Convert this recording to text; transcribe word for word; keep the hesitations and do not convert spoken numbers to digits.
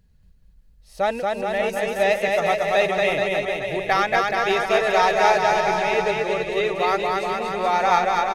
सन उन्नैस सय इकहत्तर में भूटानक तेसर राजा जगमेद दोर्जे वांगचुक द्वारा